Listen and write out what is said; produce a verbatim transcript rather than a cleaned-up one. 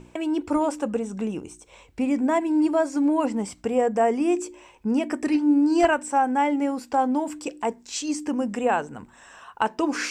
нами не просто брезгливость, перед нами невозможность преодолеть некоторые нерациональные установки о чистом и грязном, о том,